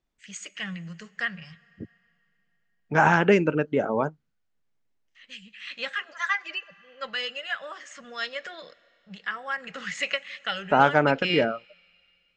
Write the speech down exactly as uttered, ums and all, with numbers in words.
Fisik yang dibutuhkan ya. Nggak ada internet di awan. Ya kan kita kan jadi ngebayanginnya, oh semuanya tuh di awan gitu. Maksudnya kan kalau dulu kan Seakan-akan pakai, ya.